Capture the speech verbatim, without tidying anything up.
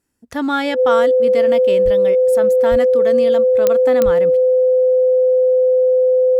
ദ്ധമായ പാൽ വിതരണ കേന്ദ്രങ്ങൾ സംസ്ഥാനത്തുടനീളം പ്രവർത്തനമാരംഭിച്ചു